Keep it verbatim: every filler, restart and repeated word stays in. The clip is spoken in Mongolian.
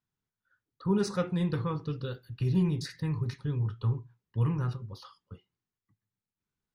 Түүнээс гадна энэ тохиолдолд гэрийн эзэгтэн хөтөлбөрийн үр дүн бүрэн алга болохгүй.